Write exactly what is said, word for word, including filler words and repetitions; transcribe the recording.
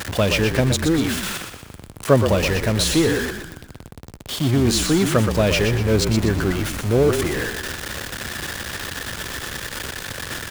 pleasure comes grief. From pleasure comes fear. He who is free from pleasure knows neither grief nor fear.